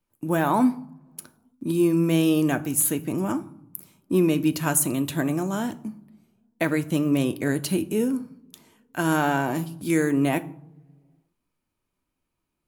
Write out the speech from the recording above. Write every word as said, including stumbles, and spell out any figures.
Well, you may not be sleeping well. You may be tossing and turning a lot. Everything may irritate you. Uh, your neck